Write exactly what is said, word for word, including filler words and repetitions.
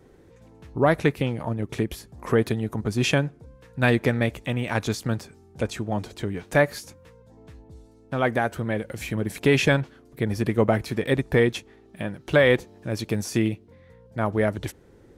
Right-clicking on your clips, create a new composition. Now you can make any adjustment that you want to your text. And like that, we made a few modifications. We can easily go back to the edit page and play it. And as you can see, now we have a different.